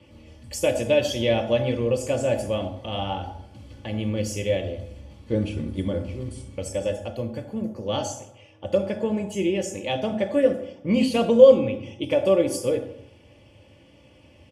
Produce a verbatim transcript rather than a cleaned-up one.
Кстати, дальше я планирую рассказать вам о аниме-сериале Henshin Dimensions. Рассказать о том, какой он классный, о том, какой он интересный, и о том, какой он не шаблонный, и который стоит